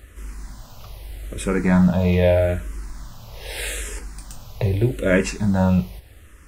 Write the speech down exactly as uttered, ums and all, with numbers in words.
So again, a uh, a loop edge, and then